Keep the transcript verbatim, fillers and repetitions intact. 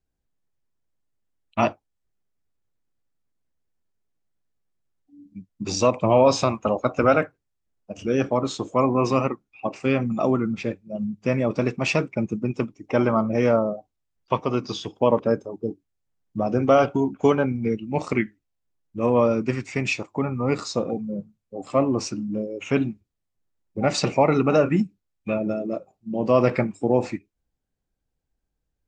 آه، بالظبط. ما هو اصلا انت لو خدت بالك هتلاقي حوار الصفارة ده ظاهر حرفيا من اول المشاهد، يعني من تاني او تالت مشهد كانت البنت بتتكلم عن ان هي فقدت الصفارة بتاعتها وكده. بعدين بقى كو- كون ان المخرج اللي هو ديفيد فينشر كون انه يخسر انه يخلص الفيلم بنفس الحوار اللي بدأ بيه. لا لا لا، الموضوع ده كان خرافي.